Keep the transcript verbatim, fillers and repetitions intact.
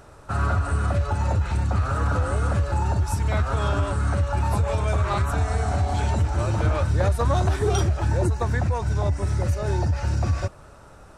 Myslím jako vypředové relace. Já jsem, já jsem to vypol, ty vole, počkej, sorry.